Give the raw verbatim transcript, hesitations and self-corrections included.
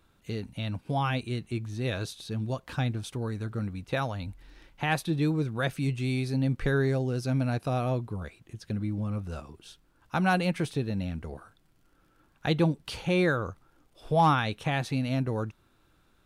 it, and why it exists and what kind of story they're going to be telling has to do with refugees and imperialism. And I thought, oh, great, it's going to be one of those. I'm not interested in Andor. I don't care why Cassian Andor